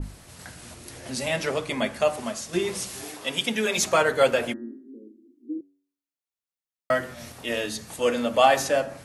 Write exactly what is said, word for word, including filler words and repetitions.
His hands are hooking my cuff with my sleeves, and he can do any spider guard that he is foot in the bicep,